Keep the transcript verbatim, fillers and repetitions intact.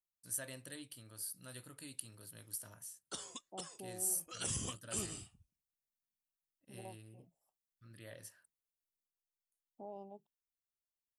Estaría entre Vikingos. No, yo creo que Vikingos me gusta más. Ok, Que es o- otra serie. Eh, gracias. Pondría esa. Bueno,